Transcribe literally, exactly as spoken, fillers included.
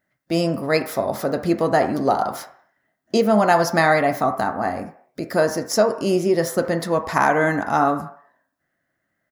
being grateful for the people that you love. Even when I was married, I felt that way because it's so easy to slip into a pattern of